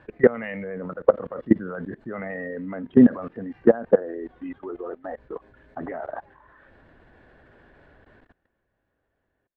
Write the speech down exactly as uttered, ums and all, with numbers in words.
Nel novantaquattro partite della gestione mancina quando si è iniziata e di due gol e mezzo a gara.